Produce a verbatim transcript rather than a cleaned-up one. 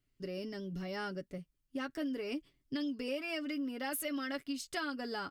ಆದ್ರೆ ನಂಗ್ ಭಯ ಆಗತ್ತೆ. ಯಾಕಂದ್ರೆ ನಂಗ್ ಬೇರೆಯವ್ರಿಗ್ ನಿರಾಸೆ ಮಾಡಕ್ ಇಷ್ಟ ಆಗಲ್ಲ.